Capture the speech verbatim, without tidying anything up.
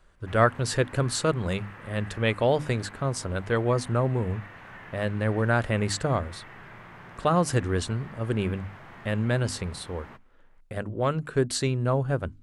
The darkness had come suddenly, and to make all things consonant there was no moon, and there were not any stars. Clouds had risen of an even and menacing sort, and one could see no heaven.